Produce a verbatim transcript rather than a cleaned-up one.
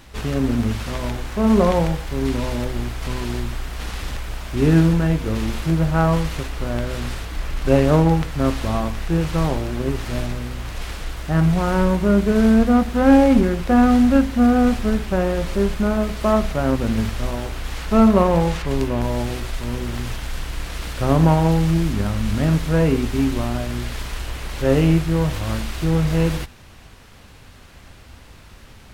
Him and me call, follow, follow, follow. You may go to the house of prayer. The old snuff box is always there. And while the good are prayers down the snuffers pass, his snuff box round and it's all follow, follow, follow. Come all you young men, pray be wise. Save your hearts, your heads.